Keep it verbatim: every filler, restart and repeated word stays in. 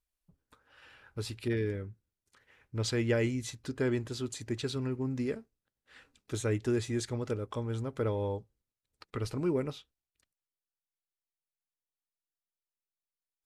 Así que, no sé, y ahí si tú te avientas, un- si te echas uno algún día, pues ahí tú decides cómo te lo comes, ¿no? Pero, pero están muy buenos.